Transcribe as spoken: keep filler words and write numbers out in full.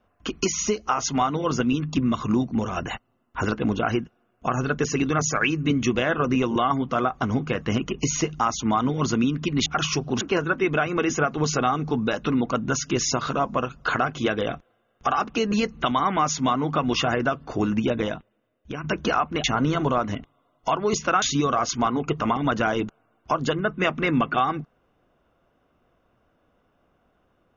कि इससे आसमानों और जमीन की मखलूक मुराद है। हजरत मुजाहिद और हजरत सैयदना सईद बिन जुबैर रदियल्लाहु ताला अन्हु कहते हैं कि इससे आसमानों और जमीन की निशान शुक्र कि हजरत इब्राहिम अलैहिस्सलाम को बैतुल मुकद्दस के सखरा पर खड़ा किया गया और आपके लिए तमाम आसमानों का मुशाहिदा खोल दिया गया, यहाँ तक कि आपने निशानियां मुराद हैं और वो इस तरह सी और आसमानों के तमाम अजायब और जन्नत में अपने मकाम